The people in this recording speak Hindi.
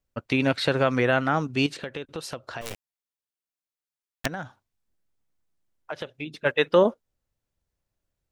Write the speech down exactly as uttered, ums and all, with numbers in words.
और तीन अक्षर का मेरा नाम, बीच कटे तो सब खाए, है ना। अच्छा, बीच कटे तो